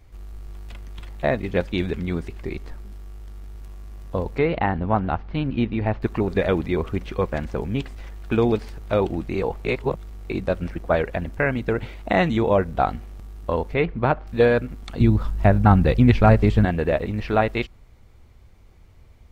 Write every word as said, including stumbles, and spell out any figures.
and you just give the music to it. Okay, and one last thing is you have to close the audio switch open, so mix close audio. Okay, it doesn't require any parameter, and you are done. Okay, but the, you have done the initialization and the initialization